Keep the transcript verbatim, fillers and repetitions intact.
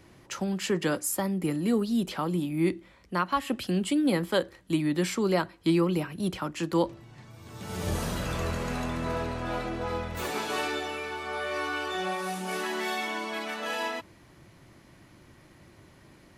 充斥着 三点六亿条鲤鱼，哪怕是平均年份，鲤鱼的数量也有两亿条之多。